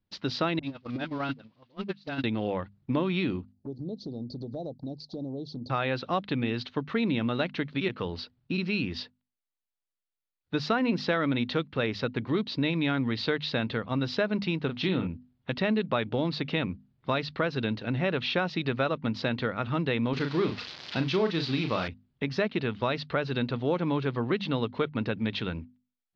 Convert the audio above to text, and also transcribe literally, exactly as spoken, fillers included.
the signing of a Memorandum of Understanding or M O U with Michelin to develop next-generation tires optimized for premium electric vehicles, E Vs. The signing ceremony took place at the group's Namiang Research Center on the seventeenth of June, attended by Bongsa Kim, Vice President and Head of Chassis Development Center at Hyundai Motor Group, and Georges Levi, Executive Vice President of Automotive Original Equipment at Michelin.